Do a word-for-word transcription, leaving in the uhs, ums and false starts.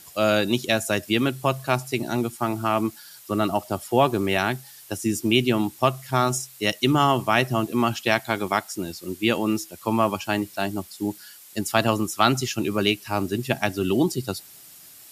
äh, nicht erst seit wir mit Podcasting angefangen haben, sondern auch davor gemerkt, dass dieses Medium Podcast ja immer weiter und immer stärker gewachsen ist und wir uns, da kommen wir wahrscheinlich gleich noch zu, in zwanzig zwanzig schon überlegt haben, sind wir, also lohnt sich das